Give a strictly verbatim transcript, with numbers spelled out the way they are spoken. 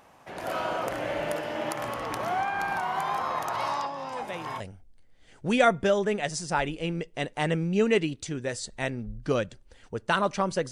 Failing. We are building as a society a, an, an immunity to this, and good. With Donald Trump's